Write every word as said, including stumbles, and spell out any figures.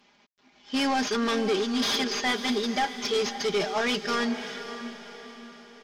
He was among the initial seven inductees to the Oregon